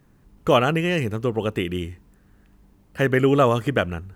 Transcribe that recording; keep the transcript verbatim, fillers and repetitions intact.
ก่อนหน้านี้ก็ยังเห็นทำตัวปกติดีใครไปรู้เราว่าคิดแบบนั้น